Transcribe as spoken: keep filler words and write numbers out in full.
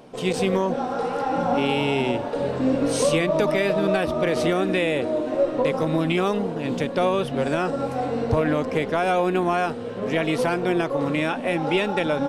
Muchísimo, y siento que es una expresión de, de comunión entre todos, ¿verdad? Por lo que cada uno va realizando en la comunidad en bien de las